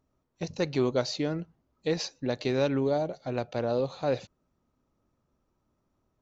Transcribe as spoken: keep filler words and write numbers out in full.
Esta equivocación es la que da lugar a la paradoja de Fermat.